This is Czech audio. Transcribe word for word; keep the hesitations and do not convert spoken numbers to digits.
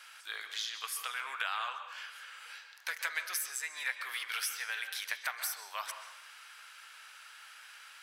když o Stalinu dál, tak tam je to sezení takový prostě veliký, tak tam jsou vlastně